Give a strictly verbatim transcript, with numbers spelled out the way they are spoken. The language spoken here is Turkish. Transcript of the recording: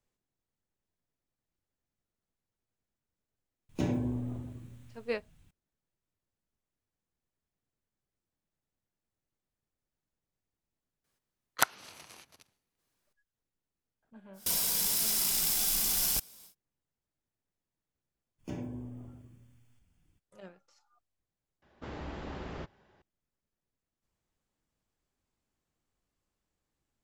Tabii. Hı hı. Evet.